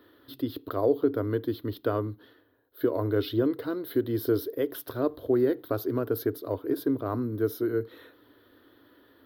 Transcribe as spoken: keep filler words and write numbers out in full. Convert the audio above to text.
die ich brauche, damit ich mich dafür engagieren kann, für dieses Extra-Projekt, was immer das jetzt auch ist im Rahmen des äh,